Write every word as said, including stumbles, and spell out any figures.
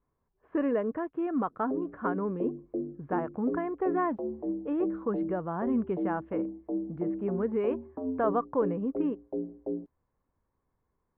سری لنکا کے مقامی کھانوں میں ذائقوں کا امتزاج ایک خوشگوار انکشاف ہے جس کی مجھے توقع نہیں تھی۔